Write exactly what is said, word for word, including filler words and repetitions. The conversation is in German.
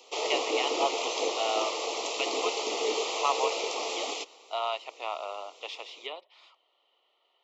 Ja, sehr gerne. Äh, vielleicht kurz ein paar Worte zu mir. Äh, ich habe ja äh, recherchiert